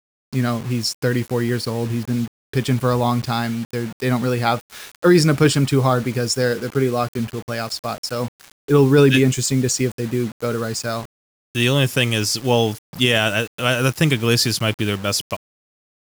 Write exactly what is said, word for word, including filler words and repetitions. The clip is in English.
you know, he's thirty-four years old. He's been pitching for a long time. They they don't really have a reason to push him too hard because they're they're pretty locked into a playoff spot. So it'll really be interesting to see if they do go to Rysell. The only thing is, well, yeah, I, I think Iglesias might be their best